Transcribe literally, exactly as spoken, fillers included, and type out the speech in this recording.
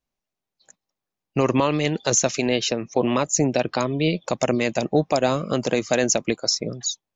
Normalment es defineixen formats d'intercanvi que permeten operar entre diferents aplicacions.